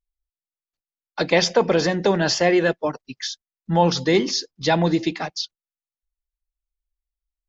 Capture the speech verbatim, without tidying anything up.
Aquesta presenta una sèrie de pòrtics, molts d'ells ja modificats.